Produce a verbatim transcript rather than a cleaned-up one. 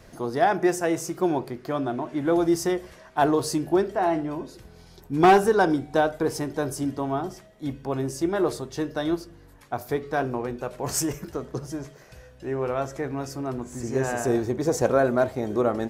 Pues ya empieza ahí sí como que qué onda, ¿no? Y luego dice, a los cincuenta años, más de la mitad presentan síntomas y por encima de los ochenta años afecta al noventa por ciento. Entonces, digo, la verdad es que no es una noticia... Sí, se, se empieza a cerrar el margen duramente.